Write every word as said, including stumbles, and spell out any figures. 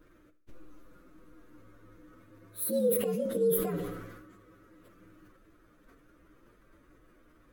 Си, скажи Кристоф.